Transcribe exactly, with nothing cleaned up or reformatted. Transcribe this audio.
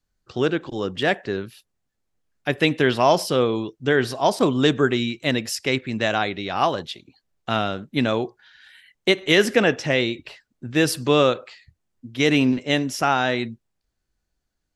political objective, I think there's also there's also liberty in escaping that ideology. Uh, you know, it is going to take this book getting inside